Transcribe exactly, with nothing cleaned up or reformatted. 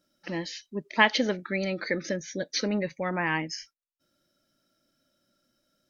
with patches of green and crimson swimming before my eyes.